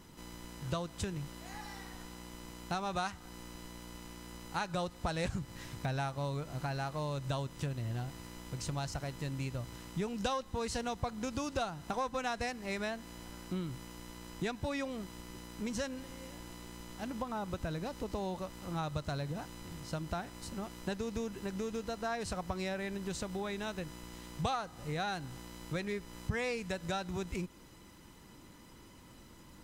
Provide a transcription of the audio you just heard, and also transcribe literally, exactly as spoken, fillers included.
Doubt yun eh. Tama ba? Ah, gout pala yun. Akala ko, akala ko doubt yun eh. No? Pag sumasakit yun dito. Yung doubt po is ano, pagdududa. Nakuha po natin? Amen? Hmm. Yan po yung, minsan, ano ba nga ba talaga? Totoo nga ba talaga? Sometimes, no? Nadudud, nagdududa tayo sa kapangyarihan ng Diyos sa buhay natin. But, ayan, when we pray that God would increase